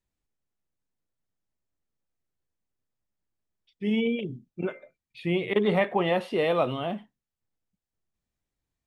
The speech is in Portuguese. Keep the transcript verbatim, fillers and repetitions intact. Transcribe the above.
Sim, n- sim, ele reconhece ela, não é?